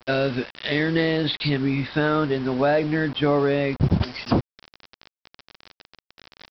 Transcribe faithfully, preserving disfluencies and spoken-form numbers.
of Ernest can be found in the Wagner-Jauregg collection.